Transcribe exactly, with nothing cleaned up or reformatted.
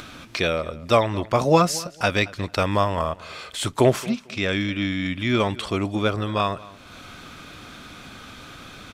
dans nos paroisses, avec notamment ce conflit qui a eu lieu entre le gouvernement